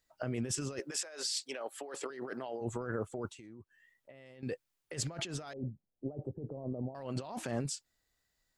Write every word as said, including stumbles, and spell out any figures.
I mean, this is like this has, you know, four three written all over it or four two. And as much as I like to pick on the Marlins offense,